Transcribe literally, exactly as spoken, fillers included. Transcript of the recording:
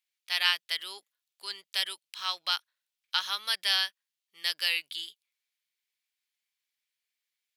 ꯇꯔꯥꯇꯔꯨꯛ ꯀꯨꯟꯇꯔꯨꯛ ꯐꯥꯎꯕ ꯑꯍꯃꯗꯅꯒꯔꯒꯤ